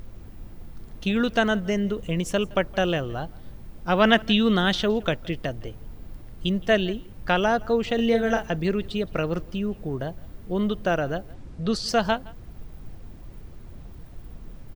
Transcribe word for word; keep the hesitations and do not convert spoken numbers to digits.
ಕೀಳುತನದ್ದೆಂದು ಎಣಿಸಲ್ಪಟ್ಟಲ್ಲೆಲ್ಲ ಅವನತಿಯೂ ನಾಶವೂ ಕಟ್ಟಿಟ್ಟದ್ದೇ. ಇಂಥಲ್ಲಿ ಕಲಾಕೌಶಲ್ಯಗಳ ಅಭಿರುಚಿಯ ಪ್ರವೃತ್ತಿಯೂ ಕೂಡ ಒಂದು ಥರದ ದುಸ್ಸಹ